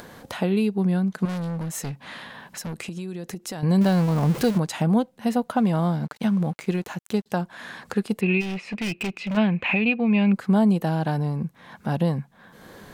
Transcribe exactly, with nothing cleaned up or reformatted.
달리 보면 그만인 것을. 그래서 귀 기울여 듣지 않는다는 건 언뜻 뭐 잘못 해석하면 그냥 뭐 귀를 닫겠다 그렇게 들릴 수도 있겠지만 달리 보면 그만이다라는 말은